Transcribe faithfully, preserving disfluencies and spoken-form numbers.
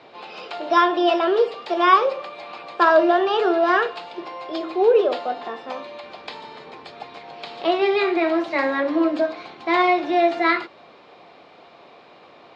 Gabriela Mistral, Pablo Neruda y Julio Cortázar. Ellos le han demostrado al mundo la belleza